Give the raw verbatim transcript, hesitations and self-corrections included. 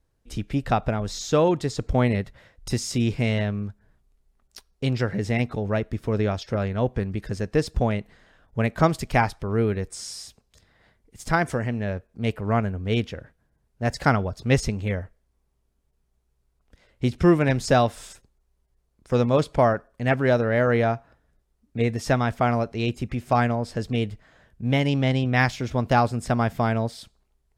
A T P Cup, and I was so disappointed to see him injure his ankle right before the Australian Open, because at this point, when it comes to Casper Ruud, it's it's time for him to make a run in a major. That's kind of what's missing here. He's proven himself, for the most part, in every other area. Made the semifinal at the A T P Finals, has made many, many Masters one thousand semifinals.